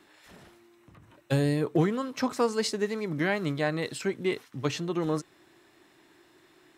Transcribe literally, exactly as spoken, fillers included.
Eee, oyunun çok fazla, işte, dediğim gibi grinding yani sürekli başında durmanız